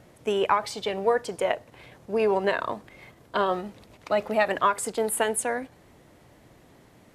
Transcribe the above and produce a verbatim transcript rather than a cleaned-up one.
the oxygen were to dip, we will know. Um, like we have an oxygen sensor.